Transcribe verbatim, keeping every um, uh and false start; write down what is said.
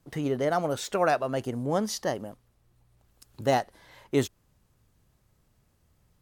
to you today, and I want to start out by making one statement that is